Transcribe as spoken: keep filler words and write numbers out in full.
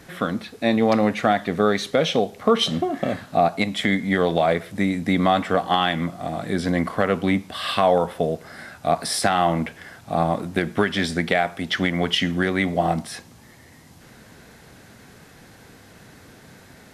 different, and you want to attract a very special person uh, into your life, the, the mantra I'm uh, is an incredibly powerful uh, sound uh, that bridges the gap between what you really want